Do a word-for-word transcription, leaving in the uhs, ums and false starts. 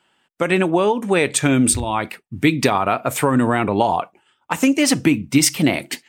But in a world where terms like big data are thrown around a lot, I think there's a big disconnect